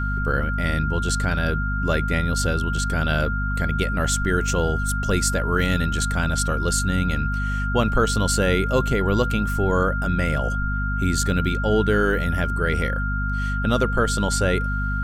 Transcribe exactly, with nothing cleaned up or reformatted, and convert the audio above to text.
and we'll just kind of, like Daniel says, we'll just kind of kind of get in our spiritual place that we're in and just kind of start listening. And one person will say, okay, we're looking for a male. He's going to be older and have gray hair. Another person will say,